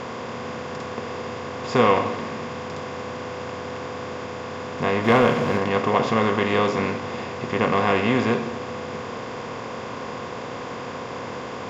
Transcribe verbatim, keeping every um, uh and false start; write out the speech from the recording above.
So, now you've got it, and then you have to watch some other videos, and if you don't know how to use it,